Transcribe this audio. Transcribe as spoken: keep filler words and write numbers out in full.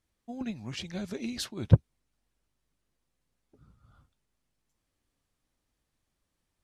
Morning, rushing over eastward.